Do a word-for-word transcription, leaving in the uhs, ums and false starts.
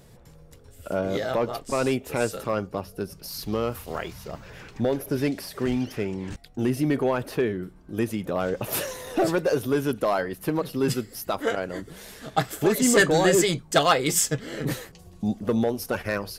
Uh, yeah, Bugs Bunny, Taz Time Busters, Smurf Racer, Monsters Incorporated Scream Team, Lizzie McGuire two, Lizzie Diary. I read that as Lizard Diaries. Too much lizard stuff going on. I thought Lizzie you said McGuire... Lizzie Dies. The Monster House